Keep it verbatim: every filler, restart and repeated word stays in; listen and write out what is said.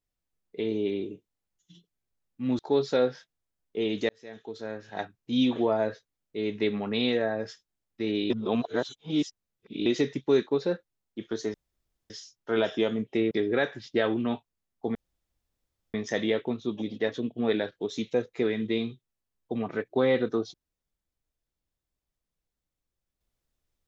eh, muchas cosas, eh, ya sean cosas antiguas, eh, de monedas, de y ese tipo de cosas, y pues es, es relativamente es gratis. Ya uno comenzaría a consumir, ya son como de las cositas que venden como recuerdos.